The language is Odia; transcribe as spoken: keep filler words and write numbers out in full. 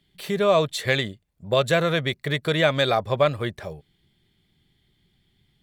କ୍ଷୀର ଆଉ ଛେଳି ବଜାରରେ ବିକ୍ରି କରି ଆମେ ଲାଭବାନ୍ ହୋଇଥାଉ ।